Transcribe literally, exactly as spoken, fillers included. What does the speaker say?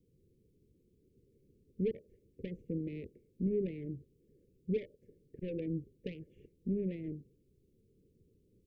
Rip, question mark, new line. Rip, colon, dash, new line.